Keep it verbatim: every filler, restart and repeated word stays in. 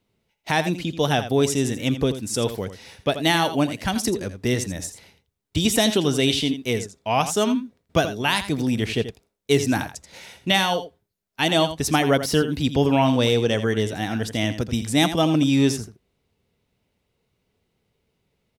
having people have voices and inputs and so forth. But now when it comes to a business, decentralization is awesome, but lack of leadership is not. Now, I know this might rub certain people the wrong way, whatever it is, I understand. But the example I'm going to use